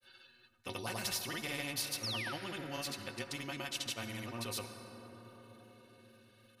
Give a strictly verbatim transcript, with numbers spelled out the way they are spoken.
The last three games are the only ones that get team matches by anyone else.